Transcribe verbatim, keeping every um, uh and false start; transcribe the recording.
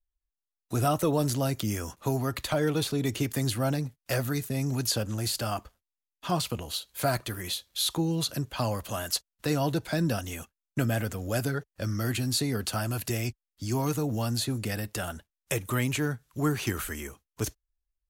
Without the ones like you, who work tirelessly to keep things running, everything would suddenly stop. Hospitals, factories, schools, and power plants, they all depend on you. No matter the weather, emergency, or time of day, you're the ones who get it done. At Grainger, we're here for you with